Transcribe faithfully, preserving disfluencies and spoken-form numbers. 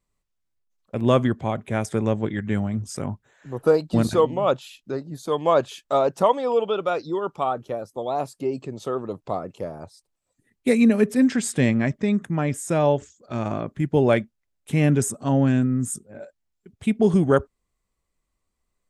I love your podcast. I love what you're doing. So, well, thank you when, so much. Thank you so much. Uh, tell me a little bit about your podcast, The Last Gay Conservative Podcast. Yeah, you know, it's interesting. I think myself, uh, people like Candace Owens, uh, people who rep